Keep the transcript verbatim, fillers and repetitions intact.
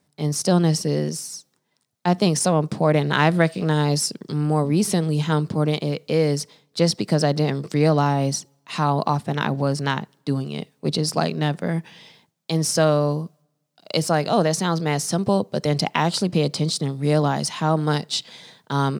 And stillness is, I think, so important. I've recognized more recently how important it is just because I didn't realize how often I was not doing it, which is like never. And so it's like, oh, that sounds mad simple. But then to actually pay attention and realize how much um,